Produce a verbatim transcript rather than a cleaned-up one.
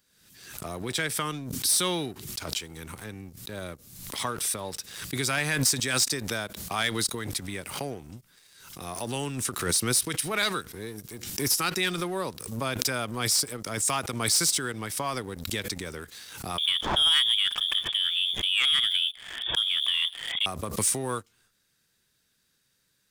Uh, which I found so touching and, and uh, heartfelt, because I had suggested that I was going to be at home uh, alone for Christmas, which whatever, it, it, it's not the end of the world. But uh, my, I thought that my sister and my father would get together. Uh, uh, but before...